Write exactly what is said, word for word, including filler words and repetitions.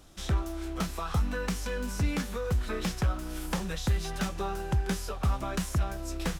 Und verhandelt sind sie wirklich tough. Um der Schicht aber bis zur Arbeitszeit. Sie